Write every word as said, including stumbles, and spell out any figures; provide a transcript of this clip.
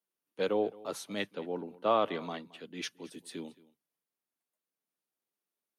Però as metta voluntariamaing a disposiziun.